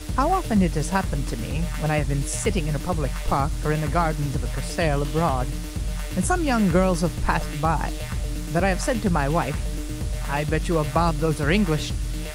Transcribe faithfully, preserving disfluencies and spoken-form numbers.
How often it has happened to me when I have been sitting in a public park or in the gardens of a castle abroad, and some young girls have passed by, that I have said to my wife, "I bet you a bob those are English,"